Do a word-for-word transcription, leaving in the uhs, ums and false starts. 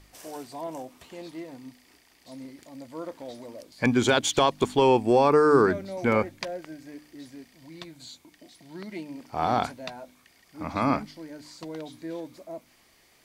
horizontal pinned in on the on the vertical willows. And does that stop the flow of water? Or no, no, no. What it does is it is it weaves rooting ah. into that, which uh-huh. eventually as soil builds up